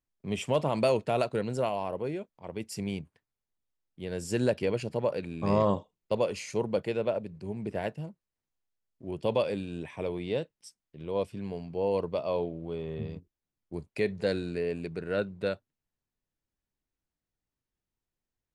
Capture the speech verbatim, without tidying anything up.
مش مطعم بقى وبتاع، لا كنا بننزل على عربيه عربيه سمين، ينزل لك يا باشا طبق ال... اه. طبق الشوربه كده بقى بالدهون بتاعتها، وطبق الحلويات اللي هو فيه الممبار بقى و... والكبده اللي اللي بالرده.